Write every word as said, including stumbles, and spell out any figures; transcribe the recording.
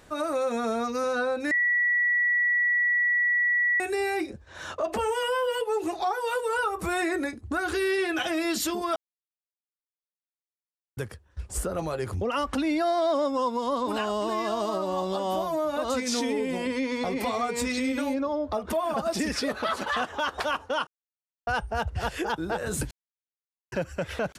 باغي نعيشو. السلام عليكم. والعقلية والعقلية الباتشينو الباتشينو